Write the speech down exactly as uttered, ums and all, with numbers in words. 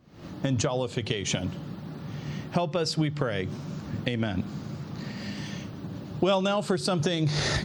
and jollification. Help us, we pray. Amen. Well, now for something